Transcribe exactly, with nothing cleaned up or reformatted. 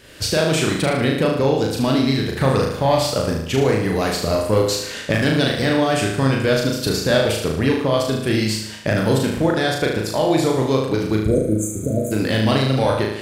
Establish a retirement income goal that's money needed to cover the cost of enjoying your lifestyle, folks. And then we're going to analyze your current investments to establish the real cost and fees. And the most important aspect that's always overlooked with, with and, and money in the market